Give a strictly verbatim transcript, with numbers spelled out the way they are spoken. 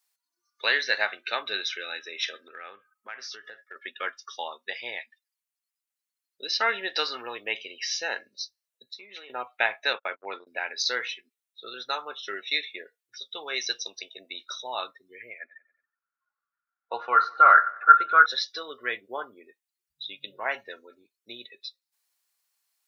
Players that haven't come to this realization on their own might assert that perfect art's clawing the hand. This argument doesn't really make any sense. It's usually not backed up by more than that assertion, so there's not much to refute here, except the ways that something can be clogged in your hand. Well, for a start, perfect guards are still a grade one unit, so you can ride them when you need it.